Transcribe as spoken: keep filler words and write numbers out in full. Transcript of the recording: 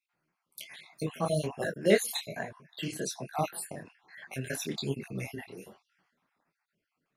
implying that this time Jesus will cause him and thus redeem humanity.